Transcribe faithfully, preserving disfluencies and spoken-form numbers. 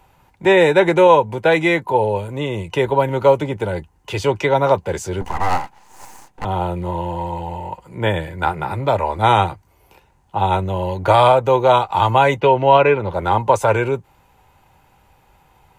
で、だけど、舞台稽古に、稽古場に向かうときってのは、化粧気がなかったりするから、あのー、ねえ、な、なんだろうな。あの、ガードが甘いと思われるのかナンパされる